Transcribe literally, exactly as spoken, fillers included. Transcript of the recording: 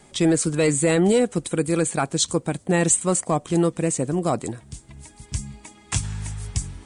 čime su dve zemlje potvrdile strateško partnerstvo sklopljeno pre sedam godina.